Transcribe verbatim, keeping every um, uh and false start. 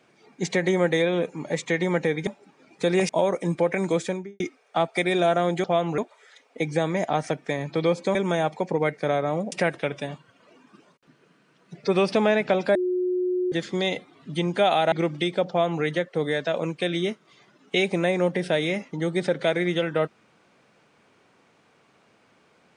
Study material study material चलिए और important question भी आपके लिए ला रहा हूँ जो फॉर्म लो एग्जाम में आ सकते हैं। तो दोस्तों मैं आपको प्रोवाइड करा रहा हूँ, स्टार्ट करते हैं। तो दोस्तों मैंने कल का जिसमें जिनका आ रहा ग्रुप डी का फॉर्म रिजेक्ट हो गया था उनके लिए एक नई नोटिस आई है जो कि सरकारी रिजल्ट डॉट